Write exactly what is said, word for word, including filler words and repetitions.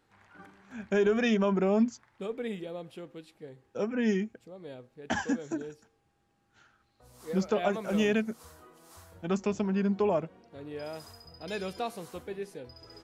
Hej, dobrý, mám bronz. Dobrý, ja mám čo, počkaj. Dobrý. Čo mám ja? Ja ti poviem hneď. Ja, dostal ja ani, ani jeden... Nedostal som ani jeden dolar. Ani ja. A ne, dostal som sto päťdesiat.